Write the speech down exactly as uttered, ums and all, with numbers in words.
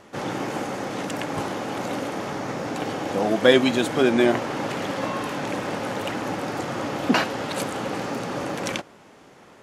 The Old Bay we just put in there.